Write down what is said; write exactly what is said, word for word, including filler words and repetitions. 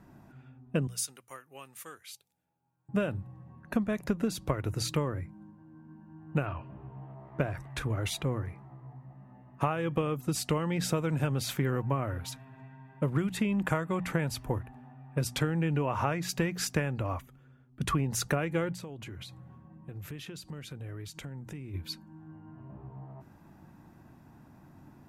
and listen to part one first. Then, come back to this part of the story. Now, back to our story. High above the stormy southern hemisphere of Mars, a routine cargo transport has turned into a high-stakes standoff between Skyguard soldiers and vicious mercenaries turned thieves.